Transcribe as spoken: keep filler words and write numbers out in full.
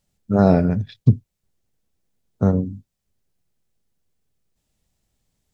À, à,